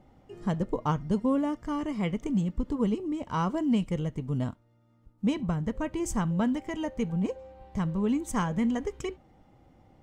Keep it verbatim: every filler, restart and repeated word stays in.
හදපු අර්ධගෝලාකාර හැඩති නියපොතු වලින් මේ ආවරණය කරලා තිබුණා. මේ බඳපටිය සම්බන්ධ කරලා තිබුණේ තඹ වලින් සාදන ලද ක්ලිප්